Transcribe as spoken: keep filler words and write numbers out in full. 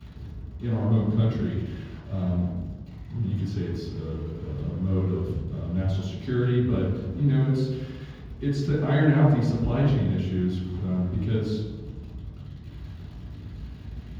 in our home country. Um, you could say it's a, a mode of uh, national security, but you know, it's it's to iron out these supply chain issues uh, because